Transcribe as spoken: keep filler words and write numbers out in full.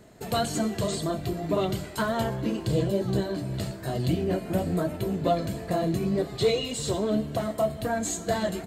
Pasantos Matubang, Ate Edna, Kalingap Rab Matubang, Kalingap Jason, Papa Franz, Daddy